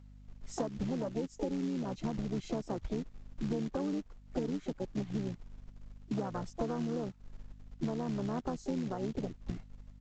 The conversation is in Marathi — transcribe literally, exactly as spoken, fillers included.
सध्या लगेच तरी मी माझ्या भविष्यासाठी गुंतवणूक करू शकत नाही. या वास्तवामुळं मला मनापासून वाईट वाटतं.